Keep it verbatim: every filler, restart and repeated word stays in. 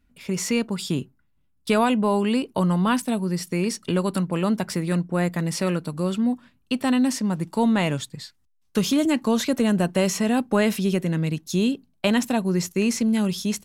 Χρυσή εποχή. Και ο Αλ Μπόουλι, ονομάς τραγουδιστής λόγω των πολλών ταξιδιών που έκανε σε όλο τον κόσμο, ήταν ένα σημαντικό μέρος της. Το χίλια εννιακόσια τριάντα τέσσερα που έφυγε για την Αμερική, ένας τραγουδιστής ή μια ορχήστρα